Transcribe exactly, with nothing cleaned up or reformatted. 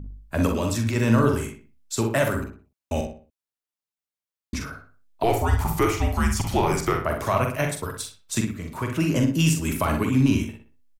and the ones who get in early, so everyone won't. Offering professional-grade supplies backed by product experts, so you can quickly and easily find what you need.